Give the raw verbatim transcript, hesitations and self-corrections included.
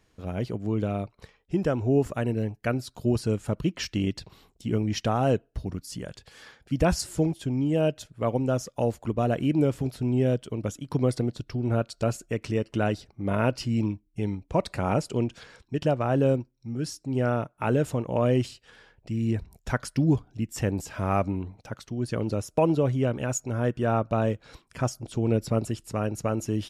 Bereich, obwohl da hinterm Hof eine ganz große Fabrik steht, die irgendwie Stahl produziert. Wie das funktioniert, warum das auf globaler Ebene funktioniert und was E-Commerce damit zu tun hat, das erklärt gleich Martin im Podcast. Und mittlerweile müssten ja alle von euch die Taxdu-Lizenz haben. Taxdu ist ja unser Sponsor hier im ersten Halbjahr bei Kassenzone zwanzig zweiundzwanzig.